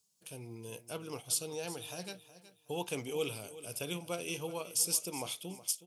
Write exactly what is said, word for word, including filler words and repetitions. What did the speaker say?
كان قبل ما الحصان يعمل حاجة هو كان بيقولها، اتاريهم بقى ايه، هو سيستم محطوط